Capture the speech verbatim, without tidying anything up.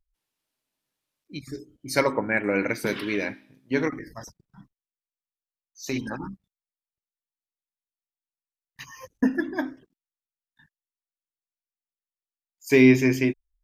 Y, so- y solo comerlo el resto de tu vida. Yo creo que es fácil. Sí, ¿no? Sí, sí, sí.